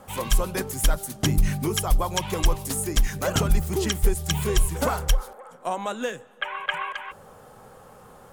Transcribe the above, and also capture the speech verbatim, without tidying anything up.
From Sunday to Saturday, no sabwa won't care what to say. Naturally, fuching face to face. On my lip.